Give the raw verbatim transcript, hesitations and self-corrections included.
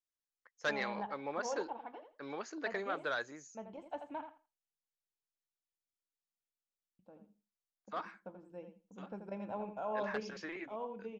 ثانيه، آه لا، بقول لك الممثل على حاجه. الممثل ده ما كريم عبد تجس العزيز. ما تجس اسماء. طيب. صح. طب ازاي؟ طب انت صح. ازاي من اول اه ليه الحشاشين. اه ليه؟